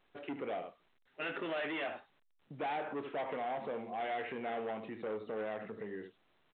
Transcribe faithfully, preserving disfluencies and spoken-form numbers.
keep it up. What a cool idea. That was fucking awesome. I actually now want T-So's story action figures.